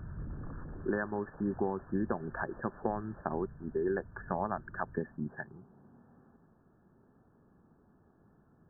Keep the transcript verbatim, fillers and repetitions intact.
你有冇試過主動提出幫手自己力所能及嘅事情？